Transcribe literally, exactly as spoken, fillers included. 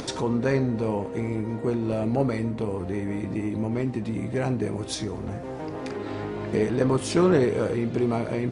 Scondendo in quel momento dei, dei momenti di grande emozione. L'emozione in prima, in